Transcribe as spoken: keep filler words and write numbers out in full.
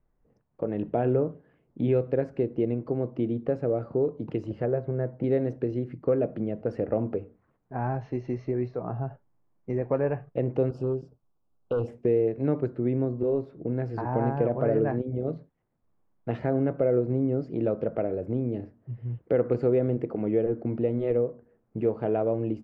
con el palo y otras que tienen como tiritas abajo y que si jalas una tira en específico la piñata se rompe. Ah, sí, sí, sí, he visto. Ajá. ¿Y de cuál era? Entonces, este, no, pues tuvimos dos, una se supone que Ah, era para los órale. niños, ajá, una para los niños y la otra para las niñas. Ujú. Pero pues obviamente como yo era el cumpleañero, yo jalaba un